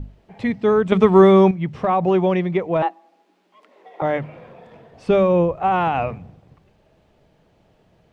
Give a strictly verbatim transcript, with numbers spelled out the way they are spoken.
two-thirds of the room. You probably won't even get wet. All right. So uh,